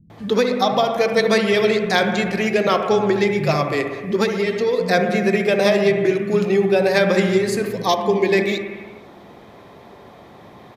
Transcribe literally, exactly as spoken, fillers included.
तो भाई अब बात करते हैं कि भाई ये वाली एम जी थ्री गन आपको मिलेगी कहाँ पे। तो भाई ये जो एम जी थ्री गन है ये बिल्कुल न्यू गन है भाई, ये सिर्फ आपको मिलेगी